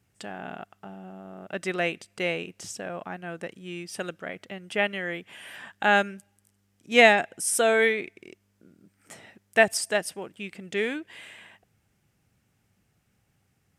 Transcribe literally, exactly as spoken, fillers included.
uh, uh, a delayed date. So I know that you celebrate in January. Um, yeah, so that's that's what you can do.